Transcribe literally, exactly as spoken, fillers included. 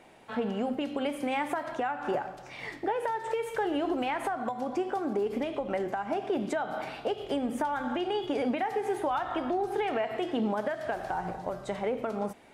आखिर UP police ने ऐसा क्या किया? गाइस, आज के इस कलयुग में ऐसा बहुत ही कम देखने को मिलता है कि जब एक इंसान बिना किसी स्वार्थ के दूसरे व्यक्ति की मदद करता है और चेहरे पर